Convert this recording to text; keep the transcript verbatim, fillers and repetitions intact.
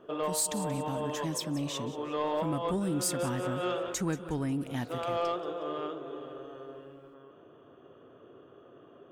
A story about your transformation from a bullying survivor to a bullying advocate.